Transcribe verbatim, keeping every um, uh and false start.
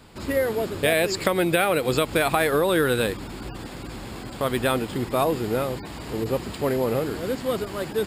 Here wasn't yeah, it's coming down. It was up that high earlier today. It's probably down to two thousand now. It was up to twenty-one hundred. Well, this wasn't like this